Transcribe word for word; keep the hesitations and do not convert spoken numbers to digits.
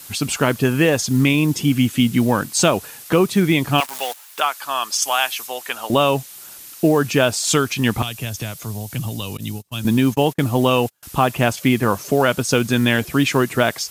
or subscribe to this main T V feed you weren't. So go to theincomparable.com slash Vulcan Hello, or just search in your podcast app for Vulcan Hello, and you will find the new Vulcan Hello podcast feed. There are four episodes in there, three short tracks,